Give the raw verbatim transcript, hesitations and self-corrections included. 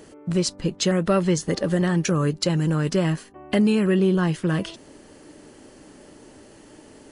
This picture above is that of an android Geminoid F, a nearly lifelike